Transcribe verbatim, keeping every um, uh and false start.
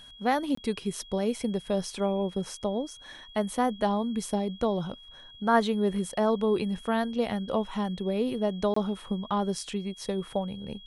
Then he took his place in the first row of the stalls and sat down beside Dolokhov, nudging with his elbow in a friendly and off-hand way that Dolokhov whom others treated so fawningly.